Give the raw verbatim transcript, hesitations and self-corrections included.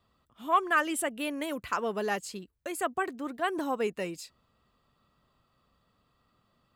हम नालीसँ गेन् नहि उठाबयवला छी। ओहिसँ बड्ड दुर्गन्ध अबैत अछि।